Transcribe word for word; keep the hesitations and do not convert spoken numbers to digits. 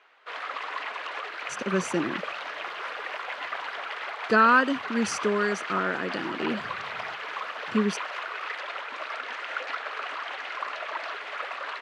of a sinner. God restores our identity. He restores